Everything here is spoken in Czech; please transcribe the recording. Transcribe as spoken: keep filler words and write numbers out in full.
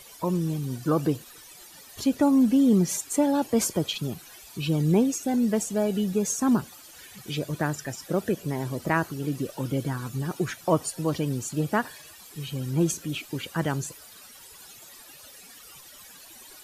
o mě mdloby. Přitom vím zcela bezpečně, že nejsem ve své bídě sama, že otázka z propitného trápí lidi odedávna, už od stvoření světa, že nejspíš už Adam